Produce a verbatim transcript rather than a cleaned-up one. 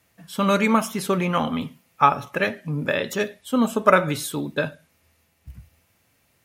Sono rimasti solo i nomi, altre, invece, sono sopravvissute.